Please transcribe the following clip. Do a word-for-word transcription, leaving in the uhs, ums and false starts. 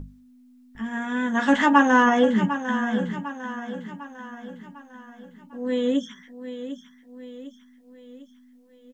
อ่าแล้วเขาทำอะไรเขาทำอะไรอ่าทำอะไรทำอะไรทำอะไรทำอะไรอุ้ยอุ้ยอุ้ยอุ้ยอุ้ย